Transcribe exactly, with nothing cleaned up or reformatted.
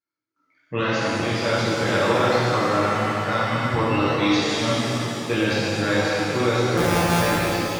Las empresas operadoras ahorraron el cambio por la utilización de las entidades futuras preferenciales.